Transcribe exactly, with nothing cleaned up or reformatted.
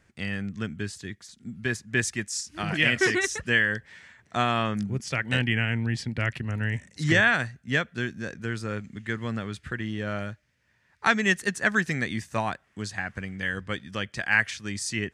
and Limp Bizkit's, Bis- Bizkit's uh, yes. antics there. Um, Woodstock ninety-nine recent documentary. It's yeah, good. Yep. There, there's a good one that was pretty. Uh, I mean, it's it's everything that you thought was happening there, but like to actually see it